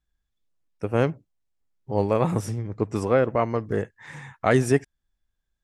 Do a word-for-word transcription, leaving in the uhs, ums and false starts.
انت فاهم؟ والله العظيم كنت صغير بقى عمال ب- عايز يكسب.